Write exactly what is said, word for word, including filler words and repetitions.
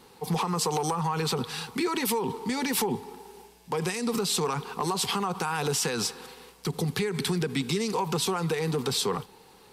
of Muhammad sallallahu alayhi wa sallam. Beautiful, beautiful. By the end of the surah, Allah subhanahu wa ta'ala says to compare between the beginning of the surah and the end of the surah.